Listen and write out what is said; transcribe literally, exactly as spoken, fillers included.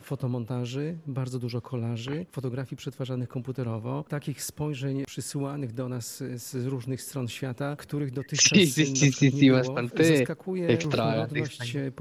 fotomontaży, bardzo dużo kolaży, fotografii przetwarzanych komputerowo, takich spojrzeń przysyłanych do nas z różnych stron świata, których dotychczas si, si, si, si, nie było. Zaskakuje różnorodność